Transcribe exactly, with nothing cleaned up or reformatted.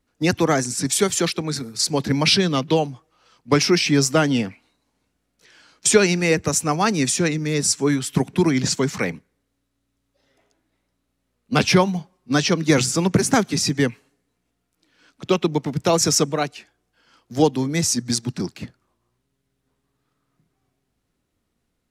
Нету разницы. Все, все, что мы смотрим, машина, дом, большущее здание, все имеет основание, все имеет свою структуру или свой фрейм. На чем, на чем держится? Ну, представьте себе, кто-то бы попытался собрать воду вместе без бутылки.